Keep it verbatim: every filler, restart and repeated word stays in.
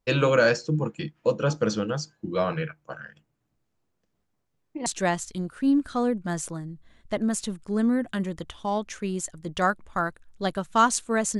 Él logra esto porque otras personas jugaban era para él. Dressed in cream-colored muslin that must have glimmered under the tall trees of the dark park like a phosphorescent